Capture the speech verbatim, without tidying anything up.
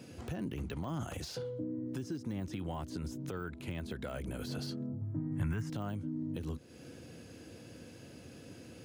pending demise. This is Nancy Watson's third cancer diagnosis, and this time it looked